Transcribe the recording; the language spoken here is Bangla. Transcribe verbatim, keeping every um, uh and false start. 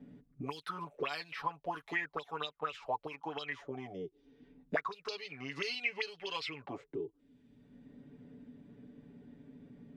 নতুন ক্লায়েন্ট সম্পর্কে তখন আপনার সতর্কবাণী শুনিনি। এখন তো আমি নিজেই নিজের উপর অসন্তুষ্ট।